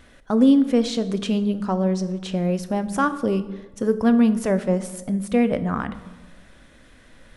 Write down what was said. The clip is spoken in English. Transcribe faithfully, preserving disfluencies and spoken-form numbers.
A lean fish of the changing colors of a cherry swam softly to the glimmering surface and stared at Nod.